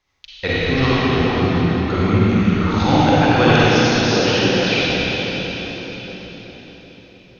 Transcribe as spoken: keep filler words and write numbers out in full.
Elle est aujourd'hui reconnue comme l'une des plus grandes aquatrices de sa génération.